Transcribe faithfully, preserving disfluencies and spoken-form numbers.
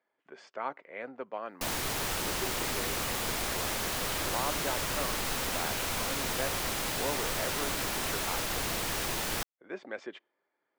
The stock and the bond market. Schwab dot com slash bond investing or wherever you get your podcasts. This message